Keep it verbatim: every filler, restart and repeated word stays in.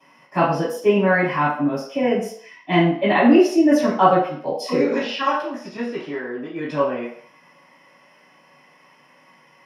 Couples that stay married have the most kids, and and and we've seen this from other people Well, there was a too. shocking statistic here that you had told me.